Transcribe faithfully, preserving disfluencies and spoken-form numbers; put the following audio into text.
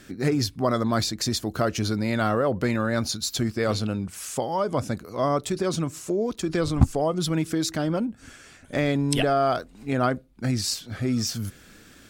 He's one of the most successful coaches in the N R L, been around since two thousand five, I think. Uh, two thousand four, two thousand five is when he first came in. And, yep. uh, you know, he's he's